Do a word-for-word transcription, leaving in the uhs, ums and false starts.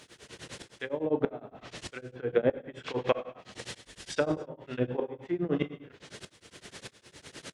teologa, predseda episkopa, samo nekolicinu njih